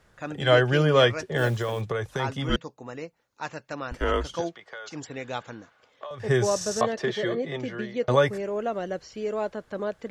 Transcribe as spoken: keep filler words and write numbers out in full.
You know, I really liked Aaron Jones, but I think even because of his soft tissue injury, I like